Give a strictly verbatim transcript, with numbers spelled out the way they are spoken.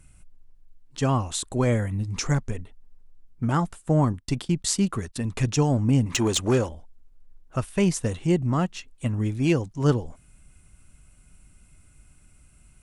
Jaw square and intrepid, mouth formed to keep secrets and cajole men to his will, a face that hid much and revealed little.